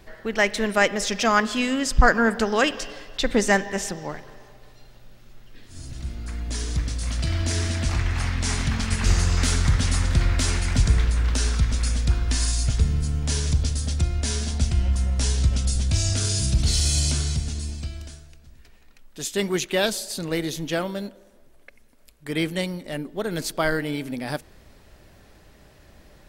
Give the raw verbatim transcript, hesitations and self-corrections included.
We'd like to invite Mister John Hughes, partner of Deloitte, to present this award. Distinguished guests and ladies and gentlemen, good evening, and what an inspiring evening. I have